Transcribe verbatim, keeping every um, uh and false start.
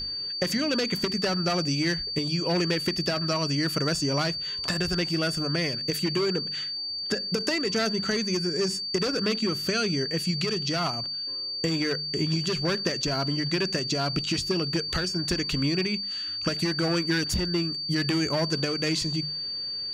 If you're only making fifty thousand dollars a year and you only make fifty thousand dollars a year for the rest of your life, that doesn't make you less of a man. If you're doing the, the, the thing that drives me crazy is, is it doesn't make you a failure if you get a job and you're and you just work that job and you're good at that job, but you're still a good person to the community. Like you're going, you're attending, you're doing all the donations you